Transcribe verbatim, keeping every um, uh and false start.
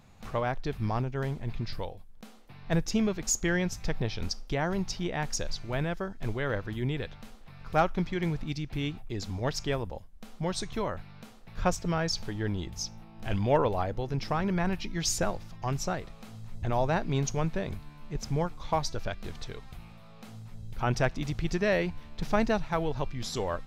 proactive monitoring and control, and a team of experienced technicians guarantee access whenever and wherever you need it. Cloud computing with E D P is more scalable, more secure, customized for your needs, and more reliable than trying to manage it yourself on site. And all that means one thing: it's more cost-effective too. Contact E D P today to find out how we'll help you soar